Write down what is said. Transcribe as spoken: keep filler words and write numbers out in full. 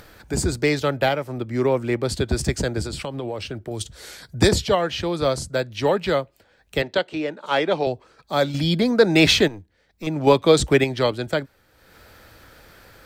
This is based on data from the Bureau of Labor Statistics, and this is from the Washington Post. This chart shows us that Georgia, Kentucky, and Idaho are leading the nation in workers quitting jobs. In fact,